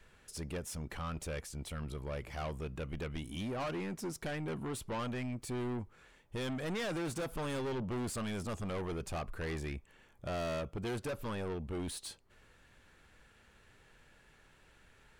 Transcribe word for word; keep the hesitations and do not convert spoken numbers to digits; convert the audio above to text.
to get some context in terms of like how the W W E audience is kind of responding to him. And yeah, there's definitely a little boost. I mean, there's nothing over the top crazy, uh, but there's definitely a little boost